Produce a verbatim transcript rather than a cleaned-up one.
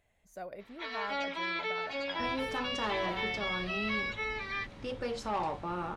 So if you have a dream about a ไม่ตั้งใจอะพี่จอยนี่รีบไปสอบอ่ะ